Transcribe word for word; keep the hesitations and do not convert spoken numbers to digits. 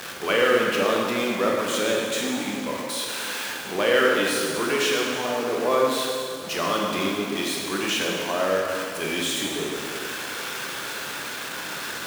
Blair and John Dean represent two epochs. Blair is the British Empire that was. John Dean is the British Empire that is to be.